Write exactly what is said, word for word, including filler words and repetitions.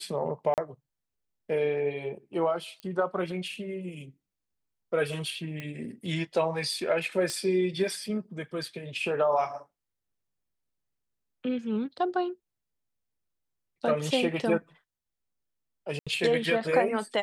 não, eu pago. É, eu acho que dá pra gente, pra gente ir então nesse. Acho que vai ser dia cinco depois que a gente chegar lá. Uhum, tá bem. Então a Pode gente ser, chega dia, então. a gente E chega a gente dia vai ficar em dez. hotel